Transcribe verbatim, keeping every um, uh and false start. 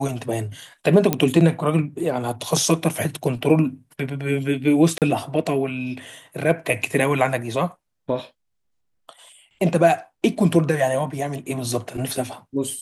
بوينت باين. طب ما انت كنت قلت انك راجل يعني هتتخصص اكتر في حته كنترول ب- ب- ب- ب- وسط اللخبطه والربكه الكتير قوي اللي عندك دي، صح؟ صح. انت بقى ايه الكنترول ده؟ يعني هو بيعمل ايه بالظبط؟ انا نفسي افهم. بص